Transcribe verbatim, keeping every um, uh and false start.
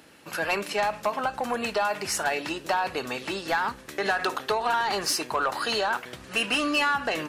Conferencia por la comunidad israelita de Melilla de la doctora en psicología Vivinia Ben